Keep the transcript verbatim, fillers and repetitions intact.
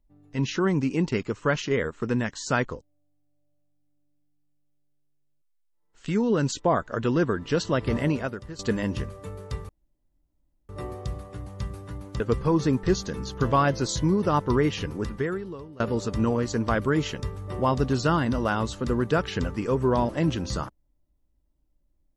ensuring the intake of fresh air for the next cycle. Fuel and spark are delivered just like in any other piston engine. Of opposing pistons provides a smooth operation with very low levels of noise and vibration, while the design allows for the reduction of the overall engine size.